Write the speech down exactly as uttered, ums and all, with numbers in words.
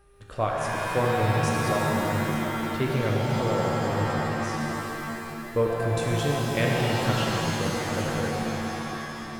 Clots formed in this dissolvement, taking on the color of the lines. Both contusion and concussion had occurred.